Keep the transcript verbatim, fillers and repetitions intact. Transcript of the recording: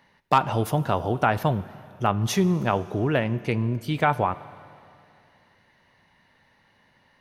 八號風球好大風，林村牛牯嶺徑依家滑